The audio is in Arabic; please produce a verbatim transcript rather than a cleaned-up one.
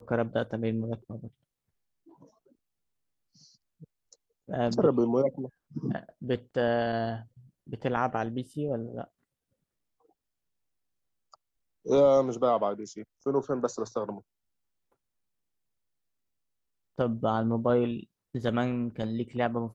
بفكر ابدا تمرين ملاكمه برضه. آه، بت... جرب الملاكمة. بت... آه، بتلعب على البي سي ولا لا؟ آه، مش بلعب على البي سي، فين وفين بس بستخدمه. طب على الموبايل زمان كان ليك لعبه